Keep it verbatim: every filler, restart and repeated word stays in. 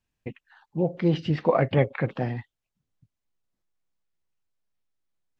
वो किस चीज को अट्रैक्ट करता है?